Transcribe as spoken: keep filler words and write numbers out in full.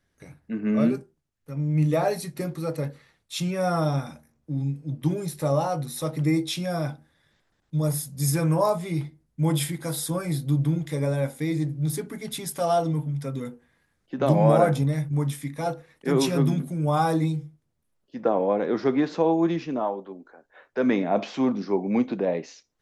cara. Olha, Uhum. há milhares de tempos atrás. Tinha o, o Doom instalado, só que daí tinha umas dezenove modificações do Doom que a galera fez. E não sei por que tinha instalado no meu computador. Que da Doom hora. mod, né? Modificado. Então Eu tinha Doom joguei. com Alien. Que da hora. Eu joguei só o original do Doom, cara. Também, absurdo o jogo, muito dez.